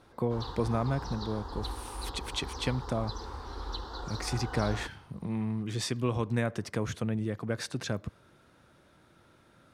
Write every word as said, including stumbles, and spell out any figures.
jako poznámek, nebo jako v, v, v čem ta, jak si říkáš, um, že jsi byl hodný a teďka už to není, jakoby, jak se to třeba...